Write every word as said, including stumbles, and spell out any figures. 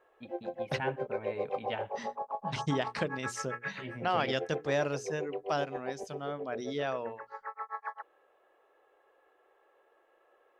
y, y, y santo promedio, y ya. Y ya con eso. Sí, sí, no, sí. Yo te podía hacer un Padre Nuestro, una Ave María o...